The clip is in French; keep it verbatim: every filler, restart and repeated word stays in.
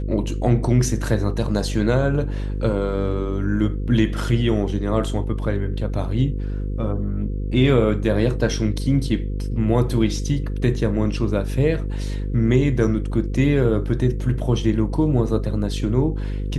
On- Hong Kong, c'est très international. Euh, le- les prix, en général, sont à peu près les mêmes qu'à Paris. Euh, et euh, derrière, t'as Chongqing qui est moins touristique. Peut-être il y a moins de choses à faire. Mais d'un autre côté, euh, peut-être plus proche des locaux, moins internationaux.